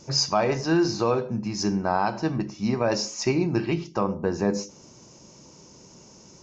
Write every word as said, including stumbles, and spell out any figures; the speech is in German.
Zwangsweise sollten die Senate mit jeweils zehn Richtern besetzt